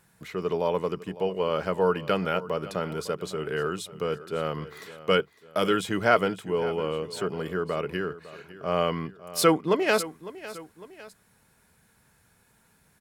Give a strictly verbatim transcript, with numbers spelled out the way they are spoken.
I'm sure that a lot of other people uh, have already done that by the time this episode airs, but um, but others who haven't will uh, certainly hear about it here. Um, so let me ask.